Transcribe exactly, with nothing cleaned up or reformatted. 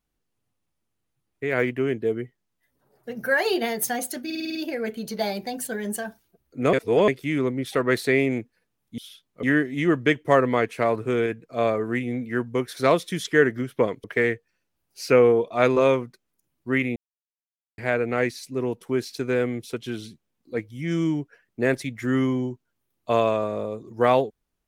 Hey, how you doing, Debbie? Great, and it's nice to be here with you today. Thanks, Lorenzo. No, thank you. Let me start by saying you're you were a big part of my childhood, uh, reading your books because I was too scared of Goosebumps. Okay, so I loved reading. Had a nice little twist to them, such as like you, Nancy Drew, uh, Ralph